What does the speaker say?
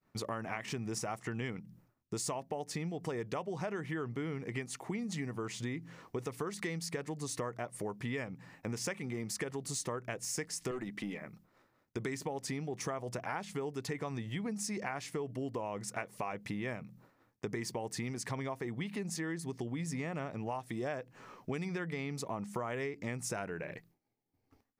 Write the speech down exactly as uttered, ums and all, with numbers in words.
are in action this afternoon. The softball team will play a doubleheader here in Boone against Queens University, with the first game scheduled to start at four p m and the second game scheduled to start at six thirty p m The baseball team will travel to Asheville to take on the U N C Asheville Bulldogs at five p m The baseball team is coming off a weekend series with Louisiana and Lafayette, winning their games on Friday and Saturday.